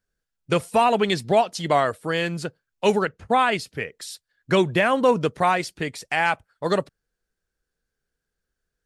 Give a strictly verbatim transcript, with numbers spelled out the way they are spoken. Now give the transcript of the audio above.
The following is brought to you by our friends over at Prize Picks. Go download the Prize Picks app or go to